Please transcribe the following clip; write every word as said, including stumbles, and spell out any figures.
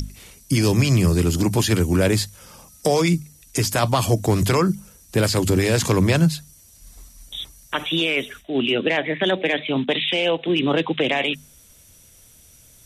y dominio de los grupos irregulares hoy está bajo control de las autoridades colombianas? Así es, Julio. Gracias a la operación Perseo pudimos recuperar el